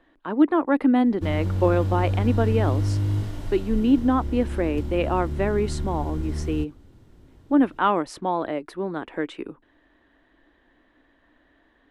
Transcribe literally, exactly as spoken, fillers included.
I would not recommend an egg boiled by anybody else, but you need not be afraid. They are very small, you see. One of our small eggs will not hurt you.